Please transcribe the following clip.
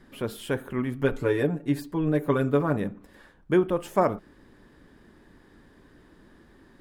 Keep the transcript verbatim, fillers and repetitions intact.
przez trzech króli w Betlejem i wspólne kolędowanie. Był to czwarty